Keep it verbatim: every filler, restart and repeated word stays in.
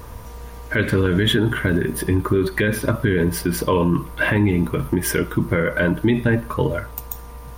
Her television credits include guest appearances on "Hanging with Mister Cooper" and "Midnight Caller".